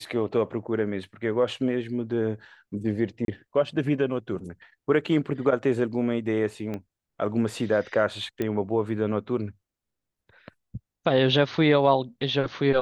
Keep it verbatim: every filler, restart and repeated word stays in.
que eu estou à procura mesmo, porque eu gosto mesmo de me divertir. Gosto da vida noturna. Por aqui em Portugal tens alguma ideia assim, alguma cidade que achas que tem uma boa vida noturna? Pá, eu já fui ao, Al- eu já fui